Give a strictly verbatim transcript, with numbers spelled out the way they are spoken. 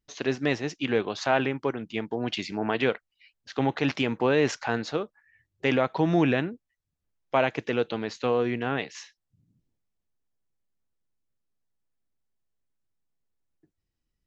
tres meses y luego salen por un tiempo muchísimo mayor. Es como que el tiempo de descanso te lo acumulan para que te lo tomes todo de una vez.